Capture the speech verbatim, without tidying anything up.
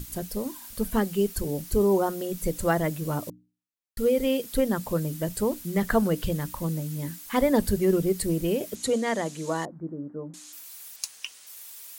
tatu tubangitwo turugamite twaragi wa twiri twina kona ithatu na kamwe kena kona inya. Hari na tuthiururi twiri twina ragi wa ndiriru.